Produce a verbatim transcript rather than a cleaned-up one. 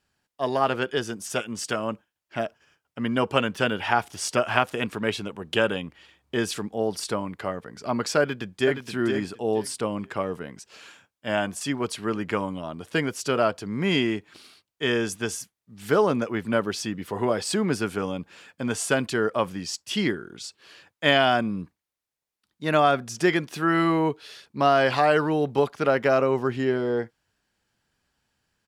a lot of it isn't set in stone. Ha- I mean, no pun intended. Half the stu- half the information that we're getting is from old stone carvings. I'm excited to dig excited through to dig, these old dig, stone dig. carvings and see what's really going on. The thing that stood out to me is this villain that we've never seen before, who I assume is a villain, in the center of these tiers. And, you know, I was digging through my Hyrule book that I got over here.